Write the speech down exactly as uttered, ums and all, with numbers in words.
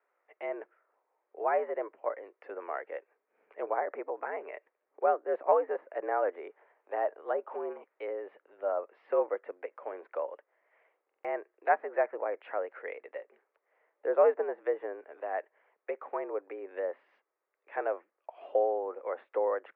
And why is it important to the market? And why are people buying it? Well, there's always this analogy that Litecoin is the silver to Bitcoin's gold. And that's exactly why Charlie created it. There's always been this vision that Bitcoin would be this kind of hold or storage